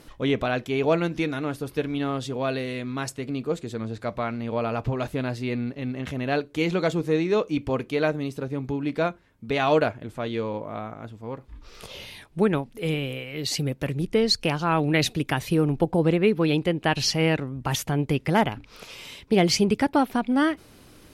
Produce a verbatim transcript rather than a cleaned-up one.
Oye, para el que igual no entienda, ¿no?, estos términos igual eh, más técnicos, que se nos escapan igual a la población así en, en, en general, ¿qué es lo que ha sucedido y por qué la administración pública ve ahora el fallo a, a su favor? Bueno, eh, si me permites que haga una explicación un poco breve y voy a intentar ser bastante clara. Mira, el sindicato AFAPNA